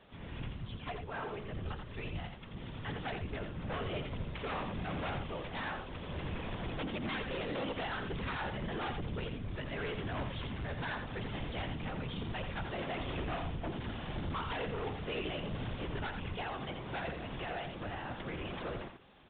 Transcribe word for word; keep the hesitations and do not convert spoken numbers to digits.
She came well into the bloodstream there, and the baby feels solid, strong, and well thought out. I think it might be a little bit underpowered in the light of wind, but there is an option for about Princess Jenica, which should make up those extra knots. My overall feeling is that I could get on this boat and go anywhere. I've really enjoyed it.